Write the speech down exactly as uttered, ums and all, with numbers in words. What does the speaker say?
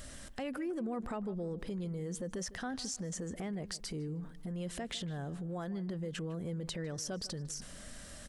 I agree the more probable opinion is that this consciousness is annexed to, and the affection of, one individual immaterial substance.